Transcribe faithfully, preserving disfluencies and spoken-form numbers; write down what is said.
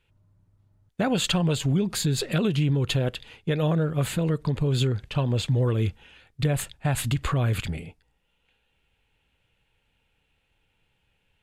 That was Thomas Wilkes's Elegy Motet in honor of fellow composer Thomas Morley, Death Hath Deprived Me.